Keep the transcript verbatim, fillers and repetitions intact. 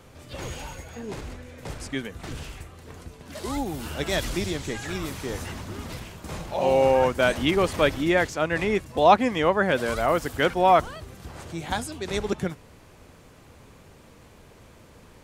Ooh. Excuse me. Ooh, again, medium kick, medium kick. Oh, that Eagle Spike E X underneath, blocking the overhead there. That was a good block. He hasn't been able to convert.